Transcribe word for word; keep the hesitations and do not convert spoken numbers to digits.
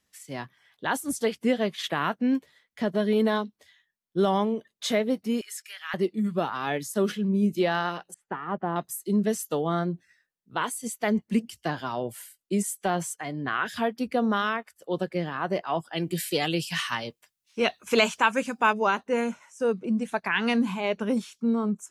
Sehr. Lass uns gleich direkt starten, Katharina. Longevity ist gerade überall. Social Media, Startups, Investoren. Was ist dein Blick darauf? Ist das ein nachhaltiger Markt oder gerade auch ein gefährlicher Hype? Ja, vielleicht darf ich ein paar Worte so in die Vergangenheit richten. Und